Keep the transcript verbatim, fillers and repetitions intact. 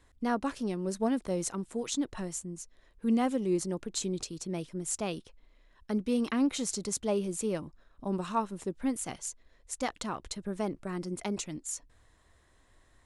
Now Buckingham was one of those unfortunate persons who never lose an opportunity to make a mistake, and being anxious to display his zeal on behalf of the princess, stepped up to prevent Brandon's entrance.